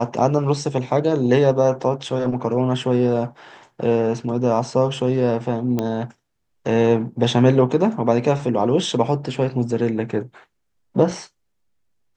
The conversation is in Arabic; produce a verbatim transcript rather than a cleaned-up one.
قعدنا نرص في الحاجة اللي هي بقى تقعد شوية مكرونة شوية، آه اسمه ايه ده، عصار شوية، فاهم، آه آه بشاميل وكده، وبعد كده في على الوش بحط شوية موتزاريلا كده بس.